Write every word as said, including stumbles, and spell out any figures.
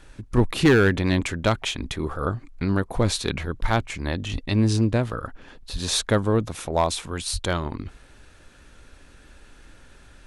procured an introduction to her, and requested her patronage in his endeavor to discover the philosopher's stone.